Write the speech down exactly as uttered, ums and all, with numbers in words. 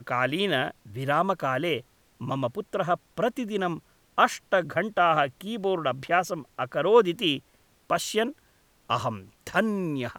कालीनविरामकाले मम पुत्रः प्रतिदिनं अष्टघण्टाः कीबोर्ड् अभ्यासम् अकरोदिति पश्यन् अहं धन्यः।